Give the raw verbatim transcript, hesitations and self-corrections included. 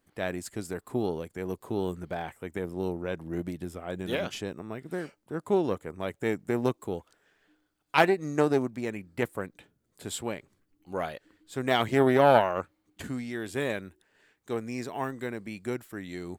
daddies because they're cool. Like they look cool in the back. Like they have a little red ruby design in yeah. them and shit. And I'm like, they're they're cool looking. Like they they look cool. I didn't know they would be any different to swing. Right. So now here we are, two years in, going, these aren't going to be good for you